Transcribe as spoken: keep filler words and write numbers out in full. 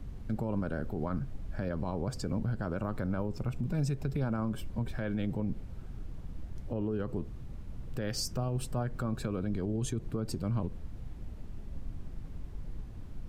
kolme D-kuvan heidän vauvasta silloin, kun he kävi Rakenne-Ultrassa, mutta en sitten tiedä, onko heillä niin kuin ollut joku testaus tai onko se ollut jotenkin uusi juttu, että sit on haluttu